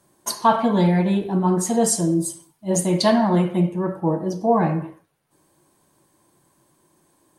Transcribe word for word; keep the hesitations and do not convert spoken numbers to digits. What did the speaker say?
It lacks popularity among citizens as they generally think the report is boring.